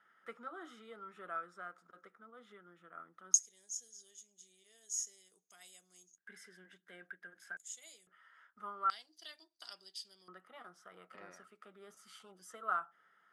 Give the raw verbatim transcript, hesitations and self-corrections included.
Tecnologia no geral, exato, da tecnologia no geral. Então as crianças hoje em dia, se o pai e a mãe precisam de tempo e estão de saco cheio, vão lá e entregam um tablet na mão da criança. Aí a criança é. fica ali assistindo, sei lá,